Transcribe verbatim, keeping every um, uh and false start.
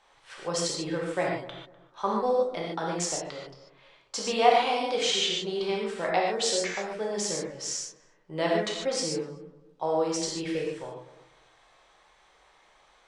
was to be her friend, humble and unexpected, to be at hand if she should need him for ever so trifling a service, never to presume, always to be faithful.